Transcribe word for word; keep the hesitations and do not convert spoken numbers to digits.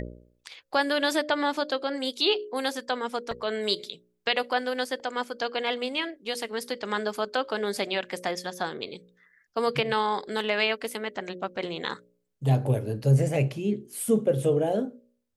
Cuando uno se toma foto con Mickey, uno se toma foto con Mickey. Pero cuando uno se toma foto con el Minion, yo sé que me estoy tomando foto con un señor que está disfrazado de Minion. Como que no, no le veo que se meta en el papel ni nada. De acuerdo, entonces aquí súper sobrado.